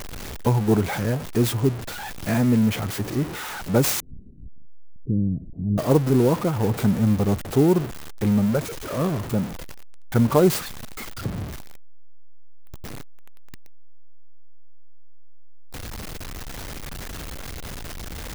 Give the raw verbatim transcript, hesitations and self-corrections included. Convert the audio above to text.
اهجر الحياة، ازهد، اعمل مش عارفة ايه. بس على ارض الواقع هو كان امبراطور المملكة، اه كان كان قيصر.